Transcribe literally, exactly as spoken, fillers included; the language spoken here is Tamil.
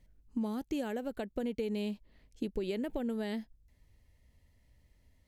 மாத்தி அளவை கட் பண்ணிட்டேனே, இப்போ என்ன பண்ணுவேன்?